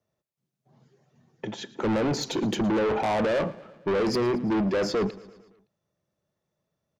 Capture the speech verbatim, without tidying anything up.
It commenced to blow harder, raising the desert.